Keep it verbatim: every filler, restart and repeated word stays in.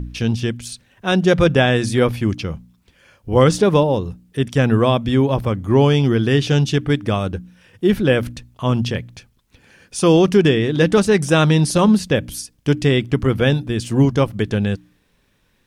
relationships and jeopardize your future. Worst of all, it can rob you of a growing relationship with God if left unchecked. So today, let us examine some steps to take to prevent this root of bitterness.